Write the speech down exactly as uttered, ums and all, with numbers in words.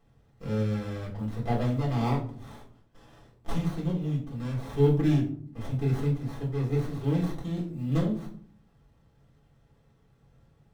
uh, quando você estava ainda na APO, te ensinou muito, né, sobre, achei interessante, sobre as decisões que não